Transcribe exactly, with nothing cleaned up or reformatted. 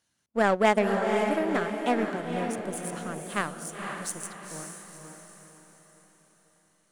Well, whether you believe it or not, everybody knows that this is a haunted house, persisted Flora.